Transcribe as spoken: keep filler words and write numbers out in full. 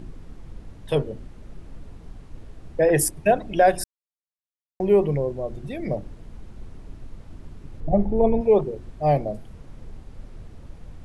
Tabii. Ya eskiden ilaç alıyordu normalde değil mi? Ben kullanılıyordu. Aynen.